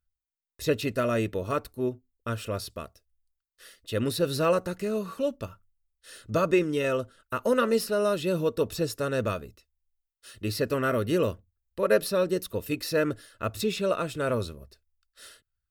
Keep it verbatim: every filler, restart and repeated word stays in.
Přečítala ji pohádku a šla spát. Čemu se vzala takého chlopa? Babi měl a ona myslela, že ho to přestane bavit. Když se to narodilo, podepsal děcko fixem a přišel až na rozvod.